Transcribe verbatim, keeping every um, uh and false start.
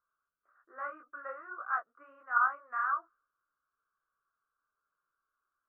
Lay blue at D nine now.